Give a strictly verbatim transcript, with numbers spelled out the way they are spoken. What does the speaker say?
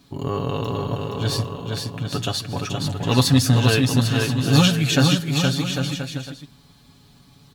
Uh, že si, že si túto časť počul. Lebo si myslím, lebo si myslím, že zo všetkých časí,